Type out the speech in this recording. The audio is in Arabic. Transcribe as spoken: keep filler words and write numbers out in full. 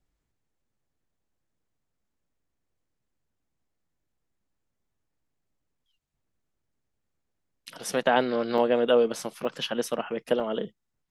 انا سمعت عنه ان هو جامد قوي، بس ما اتفرجتش عليه صراحة. بيتكلم على ايه؟